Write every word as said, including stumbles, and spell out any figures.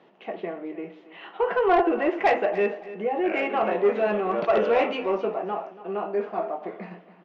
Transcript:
Catch and release. How come ah today's kite is like this? The other day not like this one, no. But it's very deep also, but not not this kind of topic.